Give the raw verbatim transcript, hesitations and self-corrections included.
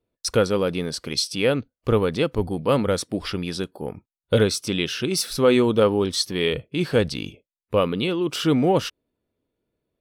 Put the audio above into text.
— сказал один из крестьян, проводя по губам распухшим языком. «Растелешись в свое удовольствие и ходи. По мне лучше мошь».